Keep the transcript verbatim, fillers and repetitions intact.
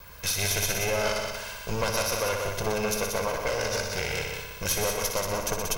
Sí, eso sería un mazazo para el futuro de nuestra comarca, ya que nos iba a costar mucho, mucho